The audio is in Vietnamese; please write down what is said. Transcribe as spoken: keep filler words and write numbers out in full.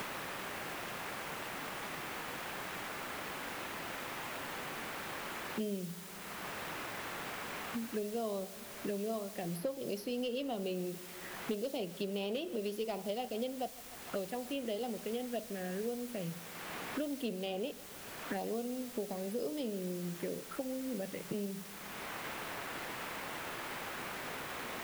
Ừ. Đúng rồi, đúng rồi, cảm xúc, những cái suy nghĩ mà mình mình cứ phải kìm nén ấy, bởi vì chị cảm thấy là cái nhân vật ở trong phim đấy là một cái nhân vật mà luôn phải luôn kìm nén ấy, và luôn cố gắng giữ mình kiểu không bật ấy. Ừ.